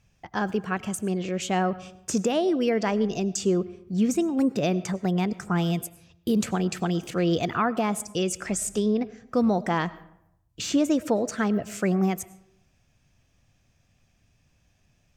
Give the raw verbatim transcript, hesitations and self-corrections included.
of the Podcast Manager Show. Today, we are diving into using LinkedIn to land clients in twenty twenty-three. And our guest is Christine Gomulka. She is a full-time freelance